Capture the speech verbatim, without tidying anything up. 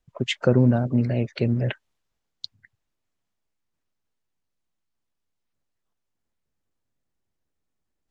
कुछ करूँ ना अपनी लाइफ के अंदर।